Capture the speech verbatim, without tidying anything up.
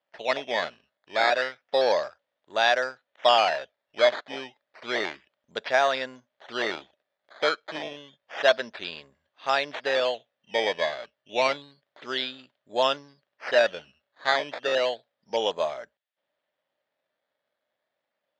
twenty-one, ladder four, ladder five, rescue three, battalion three, thirteen seventeen, Hinesdale Boulevard, one three one seven, Hinesdale Boulevard.